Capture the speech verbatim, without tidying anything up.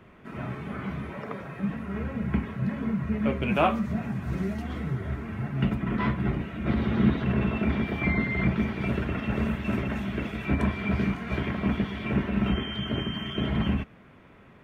Open it up.